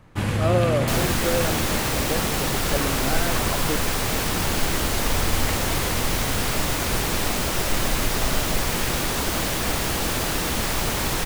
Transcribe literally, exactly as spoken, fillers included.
اه كل شويه بنت بتتكلم معاها حبيت.